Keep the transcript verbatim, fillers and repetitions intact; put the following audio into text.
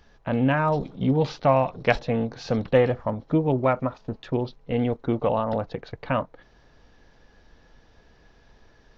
And now you will start getting some data from Google Webmaster Tools in your Google Analytics account.